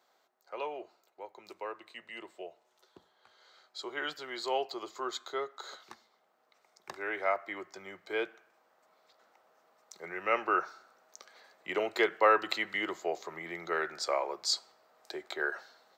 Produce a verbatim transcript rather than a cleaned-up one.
Hello, welcome to Barbecue Beautiful. So here's the result of the first cook. Very happy with the new pit. And remember, you don't get barbecue beautiful from eating garden salads. Take care.